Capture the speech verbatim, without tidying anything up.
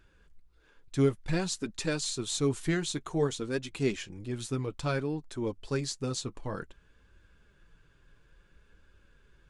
To have passed the tests of so fierce a course of education gives them a title to a place thus apart.